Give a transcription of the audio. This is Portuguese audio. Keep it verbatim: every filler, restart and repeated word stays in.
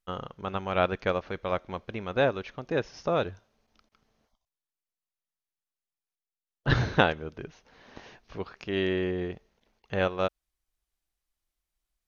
uma, uma namorada que ela foi pra lá com uma prima dela. Eu te contei essa história? Ai, meu Deus. Porque ela.